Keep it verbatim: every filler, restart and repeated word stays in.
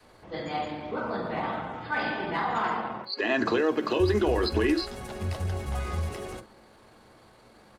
The next Brooklyn-bound train is now arriving. Stand clear of the closing doors, please.